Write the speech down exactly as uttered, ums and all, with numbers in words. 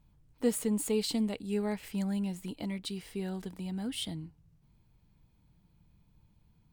The sensation that you are feeling is the energy field of the emotion.